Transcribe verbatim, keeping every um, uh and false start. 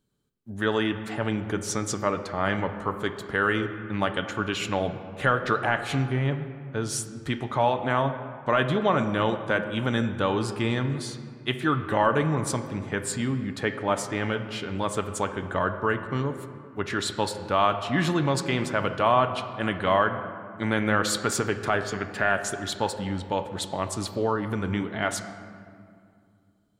really having a good sense of how to time a perfect parry in like a traditional character action game, as people call it now. But I do want to note that even in those games, if you're guarding when something hits you, you take less damage, unless if it's like a guard break move, which you're supposed to dodge. Usually most games have a dodge and a guard, and then there are specific types of attacks that you're supposed to use both responses for. Even the new Ask